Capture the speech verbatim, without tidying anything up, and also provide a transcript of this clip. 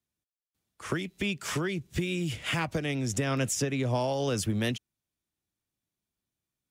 Creepy, creepy happenings down at City Hall, as we mentioned.